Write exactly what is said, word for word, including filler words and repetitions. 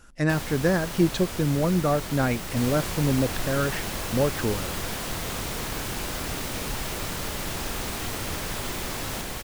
And after that he took them one dark night and left them in the parish mortuary.